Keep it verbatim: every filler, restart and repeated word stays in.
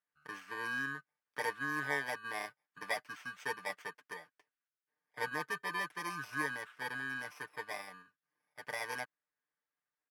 Zlín prvního ledna dva tisíce dvacet pět. Hodnoty, podle kterých žijeme, formují naše chování. A právě na